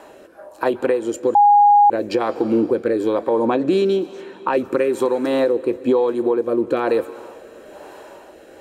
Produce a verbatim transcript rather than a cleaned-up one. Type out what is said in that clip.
Hai preso Sportivo, era già comunque preso da Paolo Maldini, hai preso Romero che Pioli vuole valutare